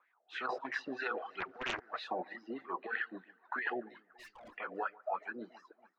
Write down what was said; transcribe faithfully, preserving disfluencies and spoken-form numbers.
soixante-six heures de bruit sont visibles au Gachou, Guérou, à Venise.